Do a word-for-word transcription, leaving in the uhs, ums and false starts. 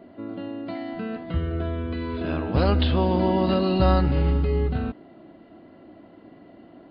Farewell to the London